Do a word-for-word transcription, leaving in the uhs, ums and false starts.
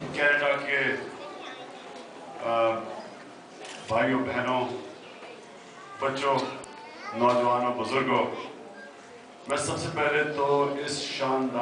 Canada के भाइयों बहनों, बच्चों, नौजवानों, बुजुर्गों, मैं सबसे पहले तो इस शानदार